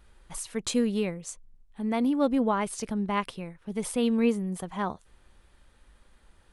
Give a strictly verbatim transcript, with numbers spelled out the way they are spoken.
for two years, and then he will be wise to come back here for the same reasons of health.